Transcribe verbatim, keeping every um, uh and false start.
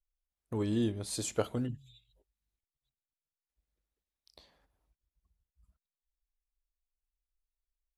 Oui, c'est super connu.